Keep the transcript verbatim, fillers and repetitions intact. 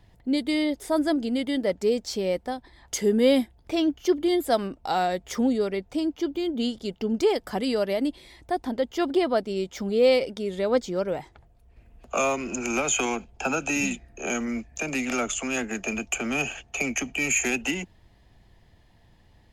Nidu Sanzam gi nidun da de che ta Tume Teng Chubdun some Chung Yore, Teng Chubdun Di ki Tumde Kari Yore, and Tanta Chubge body Chungye gi Rewach Yore. Um, Lasso Tanadi um Tendi Laxunia get in the Tume, Teng Chubdun Shedi.